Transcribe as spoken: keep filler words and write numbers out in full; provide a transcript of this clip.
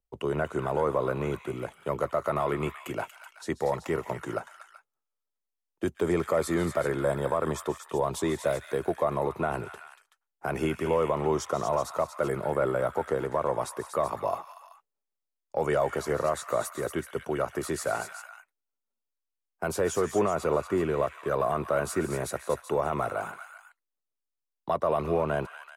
Utui näkymä loivalle niitylle, jonka takana oli Nikkilä, Sipoon kirkonkylä. Tyttö vilkaisi ympärilleen ja varmistuttuaan siitä, ettei kukaan ollut nähnyt. Hän hiipi loivan luiskan alas kappelin ovelle ja kokeili varovasti kahvaa. Ovi aukesi raskaasti ja tyttö pujahti sisään. Hän seisoi punaisella tiililattialla antaen silmiensä tottua hämärään. Matalan huoneen